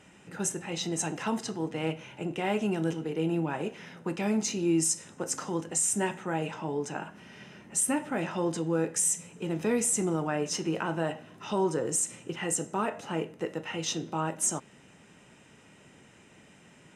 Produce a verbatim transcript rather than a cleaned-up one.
Because the patient is uncomfortable there and gagging a little bit anyway, we're going to use what's called a snap ray holder. A snap ray holder works in a very similar way to the other holders. It has a bite plate that the patient bites on.